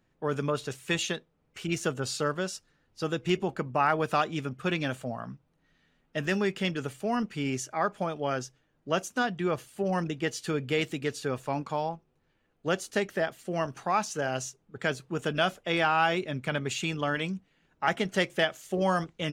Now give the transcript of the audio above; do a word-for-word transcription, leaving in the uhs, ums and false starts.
or the most efficient piece of the service so that people could buy without even putting in a form. And then we came to the form piece. Our point was, let's not do a form that gets to a gate that gets to a phone call. Let's take that form process, because with enough A I and kind of machine learning, I can take that form and